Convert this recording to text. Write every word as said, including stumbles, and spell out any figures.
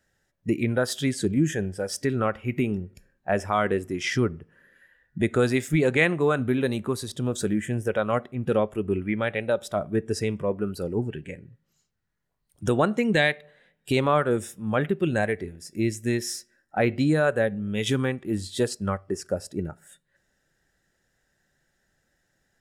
The industry solutions are still not hitting as hard as they should. Because if we again go and build an ecosystem of solutions that are not interoperable, we might end up start with the same problems all over again. The one thing that came out of multiple narratives is this idea that measurement is just not discussed enough.